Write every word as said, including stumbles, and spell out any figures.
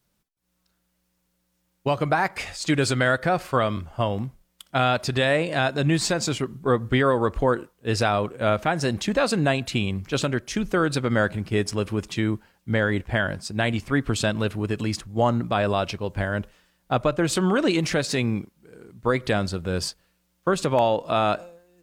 Welcome back, Stu Does America from home. Uh, today, uh, the new Census Bureau report is out. Uh, finds that in two thousand nineteen, just under two-thirds of American kids lived with two married parents. ninety-three percent lived with at least one biological parent. Uh, but there's some really interesting breakdowns of this. First of all, uh,